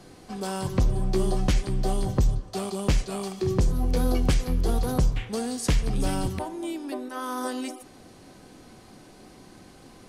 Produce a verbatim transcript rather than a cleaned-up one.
Мы запомним.